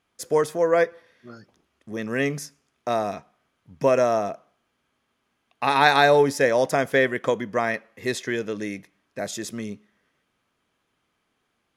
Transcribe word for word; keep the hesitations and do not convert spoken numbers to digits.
sports for, right? Right. Win rings. Uh, but uh, I, I always say all-time favorite, Kobe Bryant, history of the league. That's just me.